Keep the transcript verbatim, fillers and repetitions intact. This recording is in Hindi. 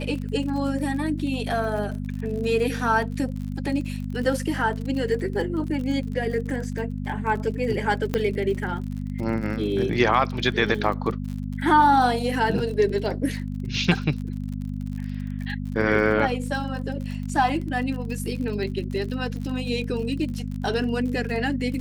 एक एक वो था ना कि अ, मेरे हाथ पता नहीं मतलब उसके हाथ भी नहीं होते थे पर वो फिर भी एक डायलॉग था उसका हाथों के हाथों को लेकर ही था हम्म, कि ये हाथ मुझे दे दे हम्म, ठाकुर। हाँ ये हाथ मुझे दे दे ठाकुर। अ, भाई साहब मतलब सारी पुरानी मूवीज एक नंबर की थी तो मैं तो तुम्हें यही कहूंगी कि जित- अगर मन कर रहा है ना देख